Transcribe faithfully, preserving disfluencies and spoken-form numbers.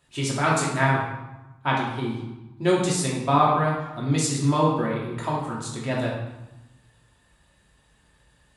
She's about it now, added he, noticing Barbara and Missus Mowbray in conference together.